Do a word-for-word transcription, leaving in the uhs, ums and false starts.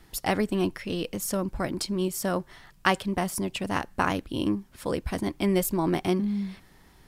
Everything I create is so important to me, so I can best nurture that by being fully present in this moment. And mm.